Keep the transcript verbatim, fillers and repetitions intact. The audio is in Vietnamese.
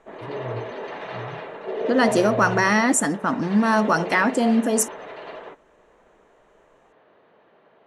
Tức là chỉ có quảng bá sản phẩm, quảng cáo trên Facebook